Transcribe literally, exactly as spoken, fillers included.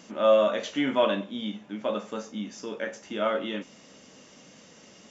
uh, extreme without an E, without the first E, so X T R E M.